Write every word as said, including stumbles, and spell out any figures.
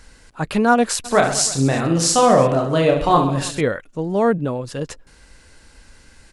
I cannot express to man the sorrow that lay upon my spirit. The Lord knows it.